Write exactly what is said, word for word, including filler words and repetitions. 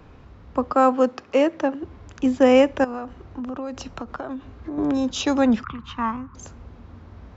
пока вот это из-за этого вроде пока ничего не включается